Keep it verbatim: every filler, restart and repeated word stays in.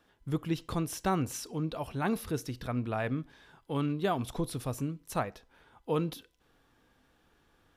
wirklich Konstanz und auch langfristig dranbleiben und ja, um es kurz zu fassen, Zeit. Und